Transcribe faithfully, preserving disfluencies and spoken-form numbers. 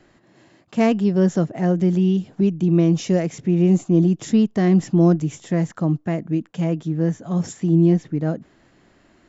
Caregivers of elderly with dementia experience nearly three times more distress compared with caregivers of seniors without